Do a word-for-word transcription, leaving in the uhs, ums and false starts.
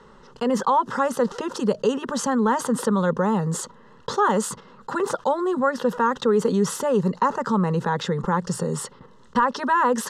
And is all priced at fifty to eighty percent less than similar brands. Plus, Quince only works with factories that use safe and ethical manufacturing practices. Pack your bags